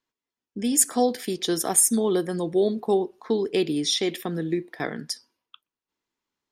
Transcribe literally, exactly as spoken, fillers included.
These cold features are smaller than the warm cool eddies shed from the loop current.